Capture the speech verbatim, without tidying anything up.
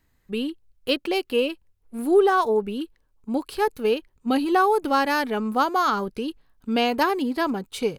બી એટલે કે વૂલાઓબી મુખ્યત્વે મહિલાઓ દ્વારા રમવામાં આવતી મેદાની રમત છે.